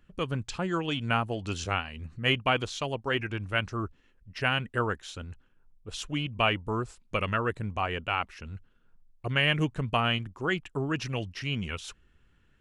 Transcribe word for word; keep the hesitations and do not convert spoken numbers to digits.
of entirely novel design made by the celebrated inventor John Ericsson, a Swede by birth but American by adoption, a man who combined great original genius